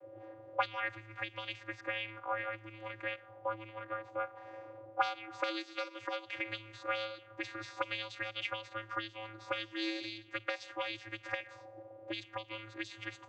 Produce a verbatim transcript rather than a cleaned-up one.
When you want to create money for this game, or I wouldn't want to create, or I wouldn't want to go for it. Um, so ladies and gentlemen, for all the criminals, uh, this was something else we had a chance to improve on. So really, the best way to detect these problems is to just